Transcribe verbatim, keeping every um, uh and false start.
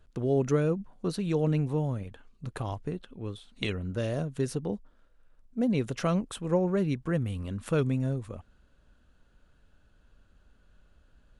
The wardrobe was a yawning void. The carpet was here and there visible. Many of the trunks were already brimming and foaming over.